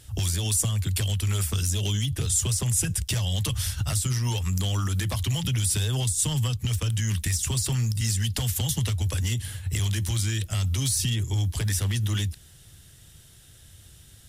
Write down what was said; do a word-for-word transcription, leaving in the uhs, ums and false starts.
au zéro cinq quarante-neuf zéro huit soixante-sept quarante. À ce jour, dans le département des Deux-Sèvres, cent vingt-neuf adultes et soixante-dix-huit enfants sont accompagnés et ont déposé un dossier auprès des services de l'État.